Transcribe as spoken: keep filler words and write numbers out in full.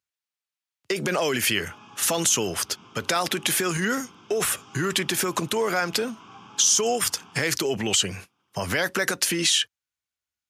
Ik ben Olivier van Solft. Betaalt u te veel huur of huurt u te veel kantoorruimte? Solft heeft de oplossing. Van werkplekadvies,